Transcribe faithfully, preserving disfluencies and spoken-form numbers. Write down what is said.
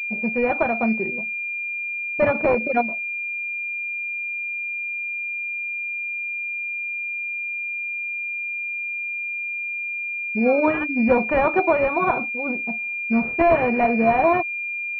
Es que estoy de acuerdo contigo. Pero que, pero, uy, yo creo que podemos, pu- no sé, la idea es